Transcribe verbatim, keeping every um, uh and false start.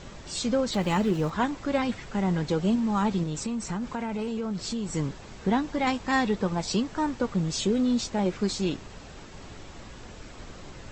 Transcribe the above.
指導者であるヨハン・クライフからの助言もありにせんさんからゼロよんシーズン、フランク・ライカールトが新監督に就任した エフシー。